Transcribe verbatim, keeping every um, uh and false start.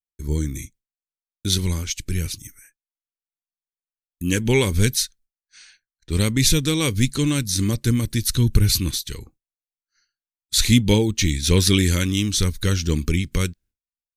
vojny zvlášť priaznivé. Nebola vec, ktorá by sa dala vykonať s matematickou presnosťou. S chybou či so zlyhaním sa v každom prípade